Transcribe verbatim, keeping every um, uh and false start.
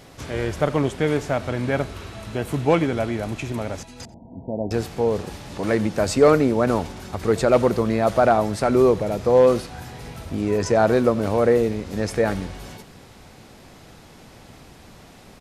eh, estar con ustedes a aprender del fútbol y de la vida. Muchísimas gracias. Muchas gracias por, por la invitación y bueno, aprovechar la oportunidad para un saludo para todos y desearles lo mejor en, en este año.